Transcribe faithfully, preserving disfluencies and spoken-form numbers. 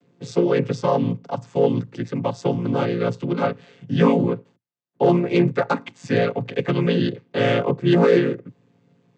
så intressant att folk liksom bara somnar i deras stolar? Jo, om inte aktier och ekonomi. Eh, och vi har ju